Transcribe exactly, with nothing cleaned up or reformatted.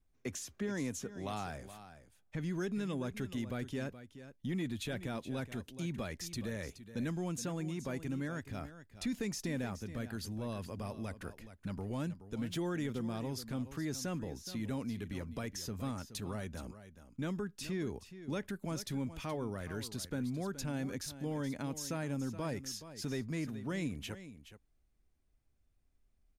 Experience, Experience it live. live. Have you ridden an electric e-bike yet? yet? You need to check out Electric e-Bikes today, the number one selling e-bike in America. Two things stand out that bikers love about Electric. Number one, the majority of their models come pre-assembled, so you don't need to be a bike savant to ride them. Number two, Electric wants to empower riders to spend more time exploring outside on their bikes, so they've made range